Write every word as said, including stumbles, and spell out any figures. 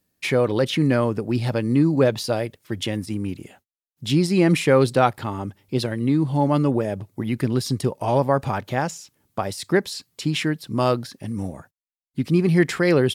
show to let you know that we have a new website for Gen Z Media. G Z M shows dot com is our new home on the web where you can listen to all of our podcasts, buy scripts, t-shirts, mugs, and more. You can even hear trailers